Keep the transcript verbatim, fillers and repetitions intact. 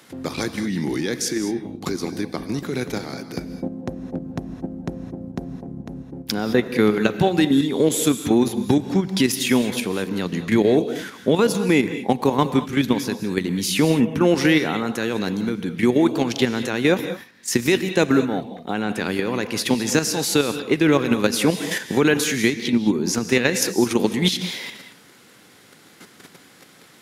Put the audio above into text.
Par Radio Imo et Axéo, présenté par Nicolas Tarade. Avec euh, la pandémie, on se pose beaucoup de questions sur l'avenir du bureau. On va zoomer encore un peu plus dans cette nouvelle émission, une plongée à l'intérieur d'un immeuble de bureau. Et quand je dis à l'intérieur, c'est véritablement à l'intérieur, la question des ascenseurs et de leur rénovation. Voilà le sujet qui nous intéresse aujourd'hui.